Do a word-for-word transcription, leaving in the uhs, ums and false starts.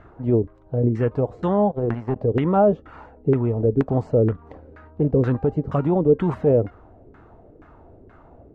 duo. Réalisateur son, réalisateur image, et oui, on a deux consoles. Et dans une petite radio, on doit tout faire.